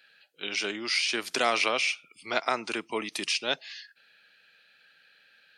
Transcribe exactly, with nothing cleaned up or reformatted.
że już się wdrażasz w meandry polityczne,